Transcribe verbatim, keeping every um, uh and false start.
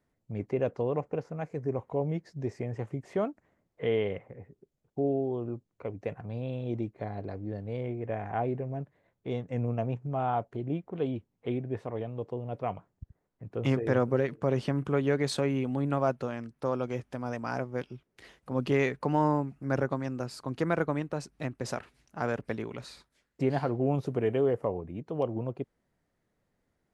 meter a todos los personajes de los cómics de ciencia ficción, eh, Hulk, Capitán América, la Viuda Negra, Iron Man, en, en una misma película y, e ir desarrollando toda una trama. Eh, Entonces, pero por, e- por ejemplo, yo que soy muy novato en todo lo que es tema de Marvel, como que, ¿cómo me recomiendas? ¿Con qué me recomiendas empezar a ver películas? ¿tienes algún superhéroe favorito o alguno que